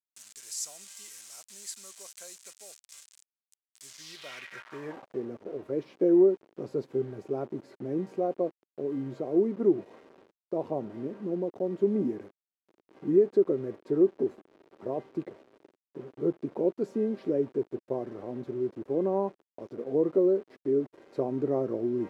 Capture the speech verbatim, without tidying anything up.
interessante Erlebnismöglichkeiten geboten. Dabei werden ihr vielleicht auch feststellen, dass es für ein lebendiges Gemeinsleben auch uns alle braucht. Da kann man nicht nur konsumieren. Und jetzt gehen wir zurück auf Rattigen. Der heutige Gottesdienst leitet der Pfarrer Hans-Rudi von an, an der Orgel spielt Sandra Rolli.